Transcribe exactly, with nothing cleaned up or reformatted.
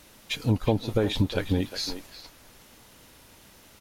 and conservation techniques.